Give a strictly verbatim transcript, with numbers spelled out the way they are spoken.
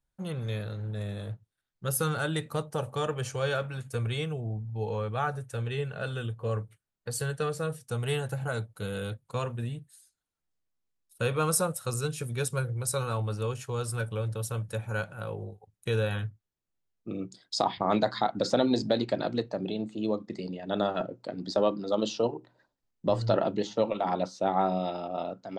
ان ان مثلا قال لي كتر كارب شويه قبل التمرين وب- وبعد التمرين قلل الكارب، بحيث ان انت مثلا في التمرين هتحرق الك- الكارب دي، فيبقى مثلا ما تخزنش في جسمك مثلا، او ما تزودش وزنك لو انت مثلا بتحرق او كده يعني. مم. صح، عندك حق. بس انا بالنسبه لي كان قبل التمرين في وجبتين. يعني انا كان بسبب نظام الشغل مم. بفطر قبل الشغل على الساعه